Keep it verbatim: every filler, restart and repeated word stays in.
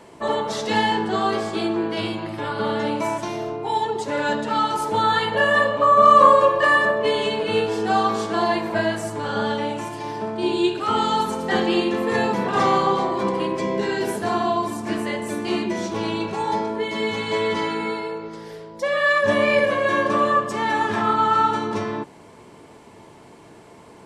Und stellt euch in den Kreis und hört aus meinem Munde, wie ich auf Schleifes weiß. Die Kost verdient für Frau und Kind, bös ausgesetzt im Steg und Weg. Der Riegel und der Rahm.